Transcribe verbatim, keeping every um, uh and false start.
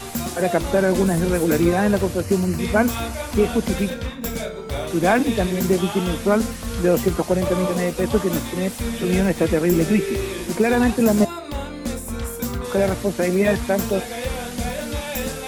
para captar algunas irregularidades en la contratación municipal que justifica y también déficit mensual de doscientos cuarenta millones de pesos que nos tiene sumido en esta terrible crisis. Y claramente la, la responsabilidad es tanto